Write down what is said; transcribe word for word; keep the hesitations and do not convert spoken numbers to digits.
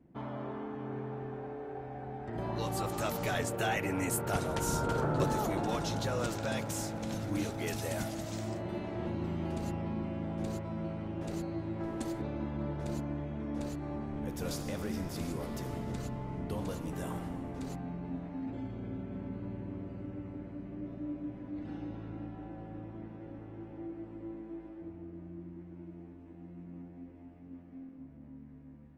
Lots of tough guys died in these tunnels. But if we watch each other's backs, we'll get there. I trust everything to you, Artyom. Don't let me down.